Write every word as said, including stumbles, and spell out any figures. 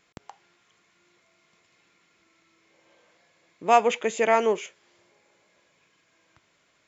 бабушка сирануш